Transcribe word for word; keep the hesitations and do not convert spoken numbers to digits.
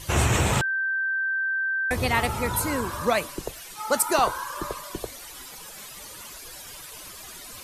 Get out of here too. Right. Let's go.